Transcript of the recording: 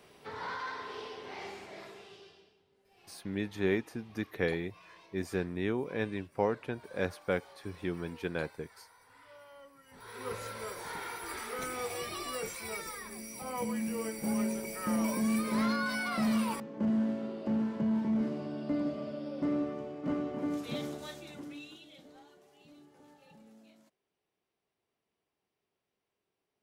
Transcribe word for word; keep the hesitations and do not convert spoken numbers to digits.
Gas-mediated decay is a new and important aspect to human genetics. Merry Christmas! Merry Christmas! How are we doing, boys and girls?